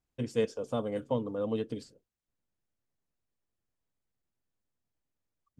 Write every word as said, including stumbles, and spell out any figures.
tristeza, ¿sabes? En el fondo me da mucha tristeza.